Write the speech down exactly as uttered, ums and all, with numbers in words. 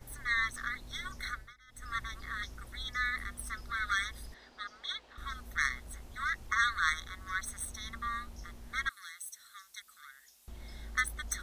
Listeners, are you committed to living a greener and simpler life? Well, meet HomeThreads, your ally in more sustainable and minimalist home decor. As the